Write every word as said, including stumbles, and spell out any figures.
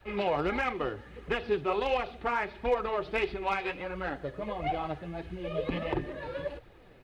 More. Remember, this is the lowest priced four-door station wagon in America. Come on, Jonathan, let's move it.